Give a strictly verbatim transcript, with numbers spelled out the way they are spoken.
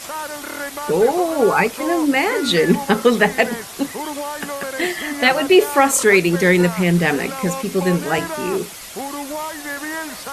Oh, I can imagine how that that would be frustrating during the pandemic because people didn't like you.